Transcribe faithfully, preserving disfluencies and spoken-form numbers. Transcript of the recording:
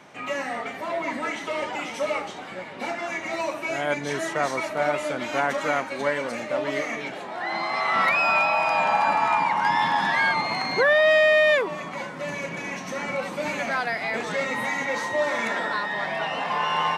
Bad News travels fast and backdraft Whalen. W. Woo! About our airplane.